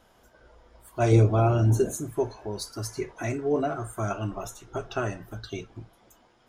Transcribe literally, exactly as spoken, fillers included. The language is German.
Freie Wahlen setzen voraus, dass die Einwohner erfahren, was die Parteien vertreten.